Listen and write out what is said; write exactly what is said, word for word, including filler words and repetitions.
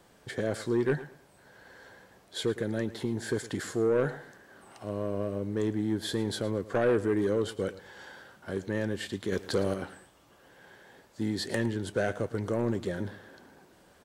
half liter, circa nineteen fifty-four. Uh, maybe you've seen some of the prior videos, but I've managed to get uh, these engines back up and going again.